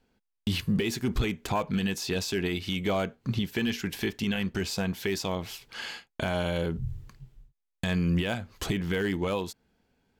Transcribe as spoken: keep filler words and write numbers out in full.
he basically played top minutes yesterday. He got he finished with fifty-nine percent face-off, uh, and yeah, played very well.